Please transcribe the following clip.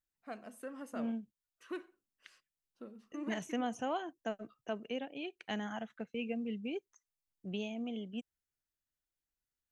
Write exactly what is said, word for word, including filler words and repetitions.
هنقسمها سوا. مم. ماشي. نقسمها سوا. طب طب ايه رأيك، انا اعرف كافيه جنب البيت بيعمل بيتزا